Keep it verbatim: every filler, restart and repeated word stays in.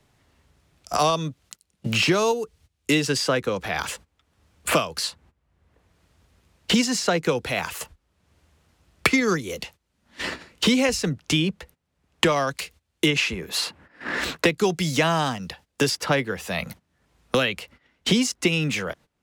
Um, Joe is a psychopath, folks. He's a psychopath. Period. He has some deep, dark issues that go beyond this Tiger thing. Like, he's dangerous.